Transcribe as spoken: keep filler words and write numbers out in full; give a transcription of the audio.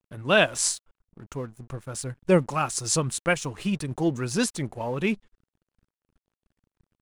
Unless, retorted the professor, their glass has some special heat and cold resisting quality.